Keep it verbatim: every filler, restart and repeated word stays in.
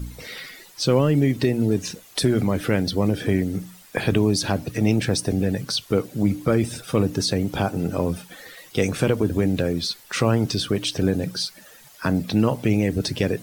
So I moved in with two of my friends, one of whom had always had an interest in Linux, but we both followed the same pattern of getting fed up with Windows, trying to switch to Linux, and not being able to get it